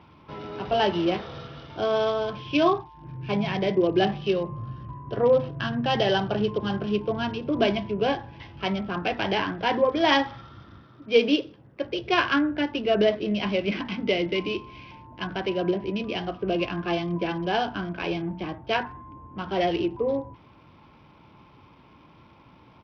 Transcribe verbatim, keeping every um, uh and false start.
Apalagi ya, uh, shio hanya ada dua belas shio. Terus angka dalam perhitungan-perhitungan itu banyak juga hanya sampai pada angka dua belas. Jadi ketika angka tiga belas ini akhirnya ada, jadi angka tiga belas ini dianggap sebagai angka yang janggal, angka yang cacat, maka dari itu